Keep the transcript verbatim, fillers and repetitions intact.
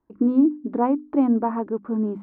नि drive train बाहागोफोरनि